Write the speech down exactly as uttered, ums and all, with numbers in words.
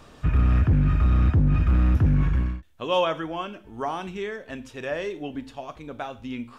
Hello everyone, Ron here, and today we'll be talking about the incredible